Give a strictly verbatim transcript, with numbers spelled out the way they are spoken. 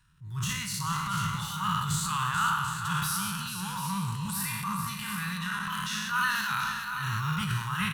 मुझे इस बात पर बहुत गुस्सा आया जब सीईओ हम दूसरी कंपनी के मैनेजरों पर चिल्लाने लगा। वो भी हमारे